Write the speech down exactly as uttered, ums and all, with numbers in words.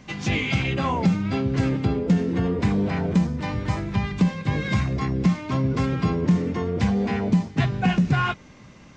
Chino.